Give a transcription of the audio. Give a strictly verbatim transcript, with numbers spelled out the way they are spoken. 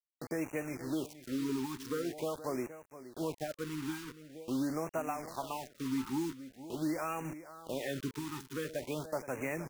take any risk. We will watch very carefully what's happening there. We will not allow Hamas to regroup, rearm, and to put a threat against us again.